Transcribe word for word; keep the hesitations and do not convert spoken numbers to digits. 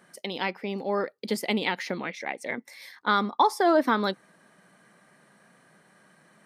any eye cream or just any extra moisturizer. Um, also, if I'm like